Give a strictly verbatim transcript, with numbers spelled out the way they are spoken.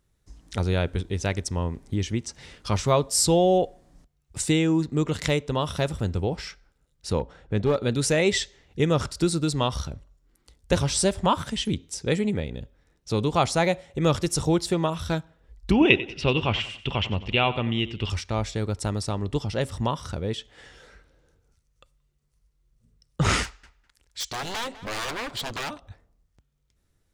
Also ja, ich, ich sage jetzt mal, hier in der Schweiz kannst du halt so viele Möglichkeiten machen, einfach wenn du willst. So, wenn du, wenn du sagst, ich möchte das und das machen, dann kannst du es einfach machen in der Schweiz. Weißt du, was ich meine? So, du kannst sagen, ich möchte jetzt einen Kurzfilm machen, do it! So, du, kannst, du kannst Material mieten, du kannst Darsteller zusammensammeln, du kannst einfach machen, weißt du? Stelle, Bravo, schon da?